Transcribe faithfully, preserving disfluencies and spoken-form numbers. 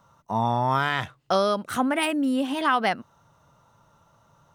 อ๋อ เออ เขาไม่ได้มีให้เราแบบ